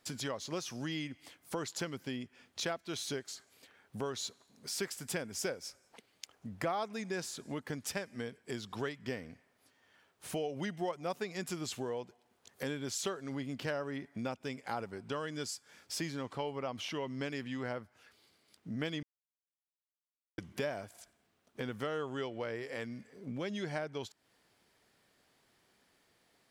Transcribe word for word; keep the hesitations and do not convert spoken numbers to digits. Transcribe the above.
to your heart. So let's read First Timothy chapter six, verse six to ten. It says, godliness with contentment is great gain. For we brought nothing into this world, and it is certain we can carry nothing out of it. During this season of COVID, I'm sure many of you have many death in a very real way. And when you had those